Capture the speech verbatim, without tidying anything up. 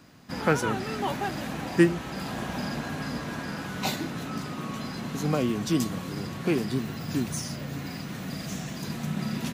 看什么？好看的。丁。这是卖眼镜的，对不对？配眼镜的镜子。